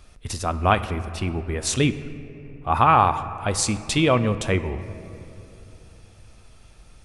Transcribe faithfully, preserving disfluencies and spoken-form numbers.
It is unlikely that he will be asleep. Aha! I see tea on your table.